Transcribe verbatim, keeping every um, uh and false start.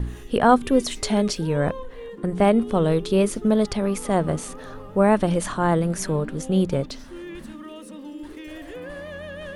He afterwards returned to Europe and then followed years of military service wherever his hireling sword was needed.